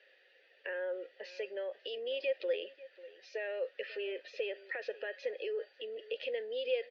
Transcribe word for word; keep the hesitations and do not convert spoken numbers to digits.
um, a signal immediately. So if we say press a button, it, it can immediately